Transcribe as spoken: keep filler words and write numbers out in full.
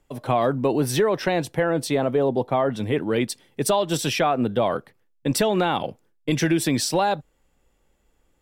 card, but with zero transparency on available cards and hit rates, it's all just a shot in the dark. Until now, introducing Slab